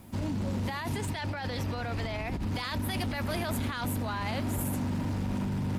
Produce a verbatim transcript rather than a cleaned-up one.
That's a Step Brothers boat over there. That's like a Beverly Hills Housewives.